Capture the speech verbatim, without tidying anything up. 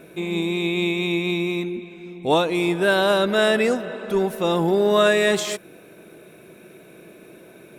وإذا مرضت فهو يشفين